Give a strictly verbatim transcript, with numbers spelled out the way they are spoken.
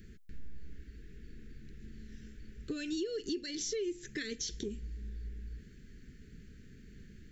Конью и большие скачки.